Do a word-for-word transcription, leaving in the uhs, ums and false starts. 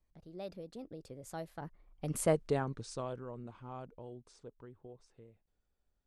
But he led her gently to the sofa and sat down beside her on the hard old slippery horsehair.